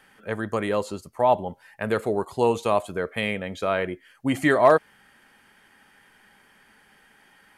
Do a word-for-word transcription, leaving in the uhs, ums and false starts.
everybody else is the problem, and therefore we're closed off to their pain, anxiety. We fear our